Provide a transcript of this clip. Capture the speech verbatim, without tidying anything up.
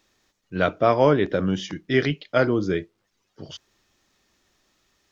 La parole est à Monsieur Éric Alauzet, pour